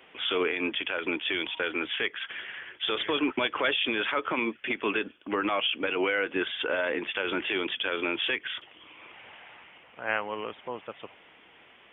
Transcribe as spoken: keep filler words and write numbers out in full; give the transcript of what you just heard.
so in two thousand two and two thousand six. So I suppose my question is, how come people did were not made aware of this uh, in two thousand two and two thousand six? Uh, well, I suppose that's up